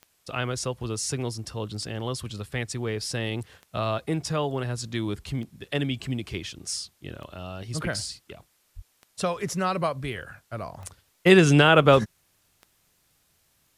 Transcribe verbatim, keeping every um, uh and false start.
I myself was a signals intelligence analyst, which is a fancy way of saying uh, intel when it has to do with commu- enemy communications. You know, uh, he speaks. Okay. Yeah. So it's not about beer at all. It is not about.